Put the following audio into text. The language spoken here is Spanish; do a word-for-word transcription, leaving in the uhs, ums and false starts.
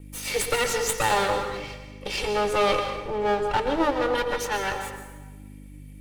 Si estás asustado, y si los de los amigos no me ha pasado,